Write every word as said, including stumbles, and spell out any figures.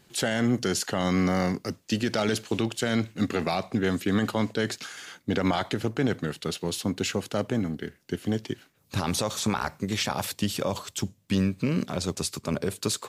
sein, das kann ein digitales Produkt sein, im privaten wie im Firmenkontext. Mit der Marke verbindet man öfters was und das schafft auch Bindung, definitiv. Haben es auch so Marken geschafft, dich auch zu binden, also dass du dann öfters